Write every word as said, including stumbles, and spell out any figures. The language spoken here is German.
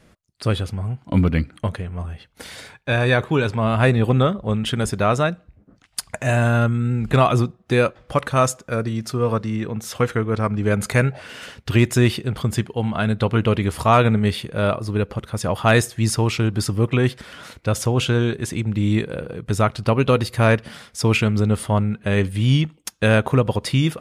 Soll ich das machen? Unbedingt. Okay, mache ich. Äh, ja, cool. Erstmal hi in die Runde und schön, dass ihr da seid. Ähm, genau, also der Podcast, äh, die Zuhörer, die uns häufiger gehört haben, die werden es kennen, dreht sich im Prinzip um eine doppeldeutige Frage, nämlich, äh, so wie der Podcast ja auch heißt, wie social bist du wirklich? Das Social ist eben die äh, besagte Doppeldeutigkeit, Social im Sinne von äh, wie äh, kollaborativ,